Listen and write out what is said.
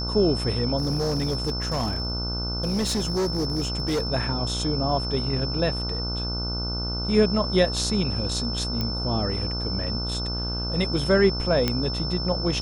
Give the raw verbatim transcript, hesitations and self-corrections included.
call for him on the morning of the trial, and Missus Woodward was to be at the house soon after he had left it. He had not yet seen her since the inquiry had commenced, and it was very plain that he did not wish